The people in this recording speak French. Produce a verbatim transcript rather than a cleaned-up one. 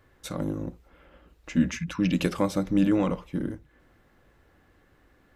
C'est rien. Tu, tu touches des quatre-vingt-cinq millions alors que